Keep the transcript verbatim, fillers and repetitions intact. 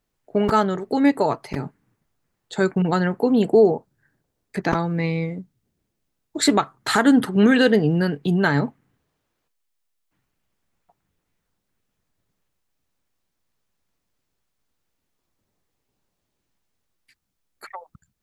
공간으로 꾸밀 것 같아요. 저희 공간을 꾸미고, 그 다음에, 혹시 막 다른 동물들은 있는, 있나요?